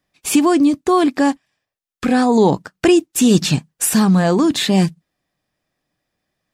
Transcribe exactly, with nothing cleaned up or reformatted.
Сегодня только пролог, предтеча, самое лучшее.